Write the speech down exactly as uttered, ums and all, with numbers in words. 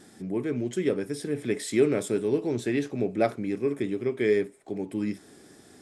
Envuelve mucho y a veces reflexiona, sobre todo con series como Black Mirror, que yo creo que, como tú dices,